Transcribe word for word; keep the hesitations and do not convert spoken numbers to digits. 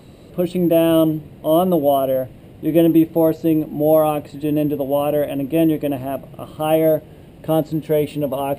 pushing down on the water, you're going to be forcing more oxygen into the water, and again you're going to have a higher concentration of oxygen